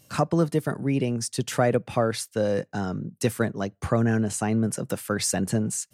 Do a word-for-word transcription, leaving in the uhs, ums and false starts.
couple of different readings to try to parse the um, different like pronoun assignments of the first sentence.